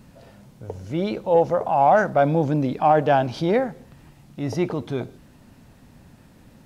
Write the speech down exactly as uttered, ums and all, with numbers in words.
V over R, by moving the R down here, is equal to